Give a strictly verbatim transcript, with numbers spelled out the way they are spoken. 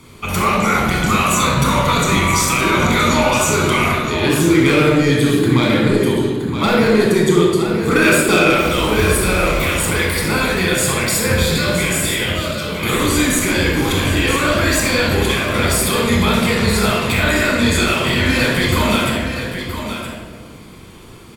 Отрадная пятнадцать дробь один. Стоянка Новосыпа. Если Гарами идет к Магомету, Магомет идет в ресторан. В ресторане Спектания сорок семь ждет гостей. Грузинская кухня, европейская кухня, просторный банкетный зал, кальянный зал и ви ай пи-комнаты.